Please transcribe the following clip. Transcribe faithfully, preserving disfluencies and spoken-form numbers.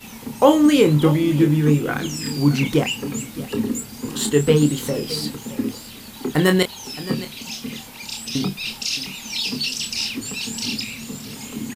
Only in W W E, right, would you get just a baby face. And then they... And then they